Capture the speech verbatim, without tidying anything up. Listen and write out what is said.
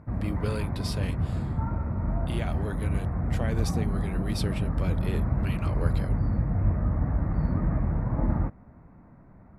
be willing to say, yeah, we're going to try this thing, we're going to research it, but it may not work out.